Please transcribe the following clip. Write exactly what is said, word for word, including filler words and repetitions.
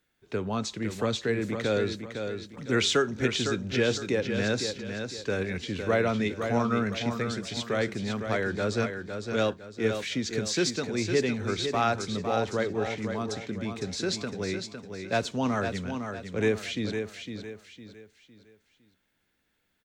that wants to be frustrated, be frustrated because, because there are certain pitches certain that just get just missed. Get missed. Uh, you know, she's right on the right corner on the and corner she thinks it's a strike and the umpire doesn't. doesn't. Well, if she's consistently hitting her spots and the ball's right where she wants it to be consistently, that's one argument. But if she's if she's if she's if she's